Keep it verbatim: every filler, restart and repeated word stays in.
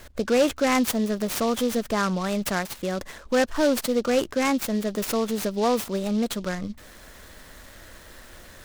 The great-grandsons of the soldiers of Galmoy and Sarsfield were opposed to the great-grandsons of the soldiers of Wolseley and Mitchelburn.